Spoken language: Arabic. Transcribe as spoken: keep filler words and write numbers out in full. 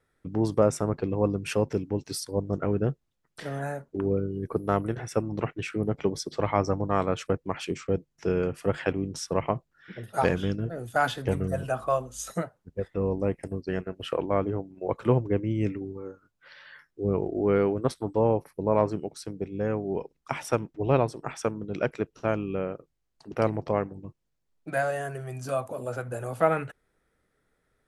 البوص بقى سمك اللي هو اللي مشاط البلطي الصغنن قوي ده. تمام. وكنا عاملين حسابنا نروح نشوي وناكله، بس بصراحة عزمونا على شوية محشي وشوية آه، فراخ حلوين الصراحة. ما ينفعش بأمانة. ما ينفعش كانوا الدجال ده خالص. بجد والله كانوا زي يعني ما شاء الله عليهم، وأكلهم جميل و... و... و... والناس نضاف والله العظيم أقسم بالله، وأحسن والله العظيم أحسن من الأكل بتاع ال... بتاع المطاعم والله. ده يعني من ذوقك والله، صدقني هو فعلا